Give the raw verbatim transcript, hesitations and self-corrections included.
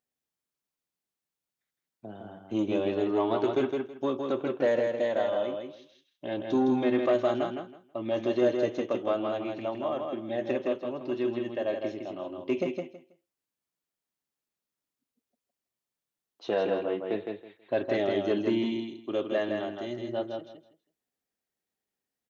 हाँ, ठीक है भाई, जरूर आऊंगा। तो फिर फिर तो फिर तय रह तय रहा भाई, अ, तू मेरे पास आना और मैं तुझे अच्छे अच्छे पकवान बना के खिलाऊंगा, और फिर मैं तेरे पास आऊंगा, तुझे मुझे तैराकी सिखाना होगा, ठीक है? चलो भाई, फिर करते हैं भाई, जल्दी पूरा प्लान बनाते हैं इस हिसाब से।